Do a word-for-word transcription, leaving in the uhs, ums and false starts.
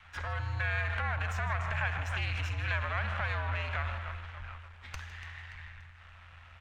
on ka needsamad tähed, mis teegisin üleval alfa joomeega.